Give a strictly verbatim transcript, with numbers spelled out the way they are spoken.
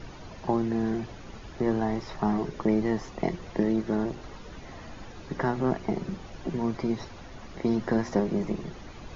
owner realized far greater that deliver, recover, and multi-vehicle servicing.